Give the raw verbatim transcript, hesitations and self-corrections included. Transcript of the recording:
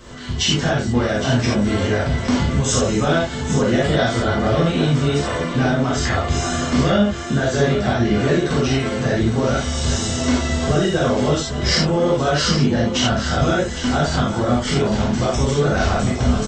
چی فرض باید انجام بگیرد؟ مصاحبه با یکی از رهبران این حزب در مسکو و نظر تحلیلگر تاجیک در این باره. ولی در آغاز شما را بر شنیدن چند خبر از همکارم خیابان وفادار دعوت می‌کنم.